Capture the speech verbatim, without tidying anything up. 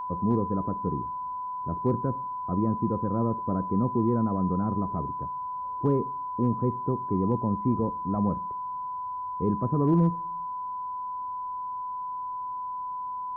los muros de la factoría. Las puertas habían sido cerradas para que no pudieran abandonar la fábrica. Fue un gesto que llevó consigo la muerte. El pasado lunes